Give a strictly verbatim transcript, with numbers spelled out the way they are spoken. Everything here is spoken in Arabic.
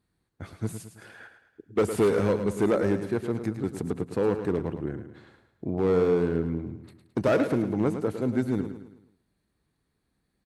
بس بس هو- بس لا، هي في افلام كتير بتت- بتتصور كده برضو يعني. و انت عارف ان بمناسبه افلام ديزني،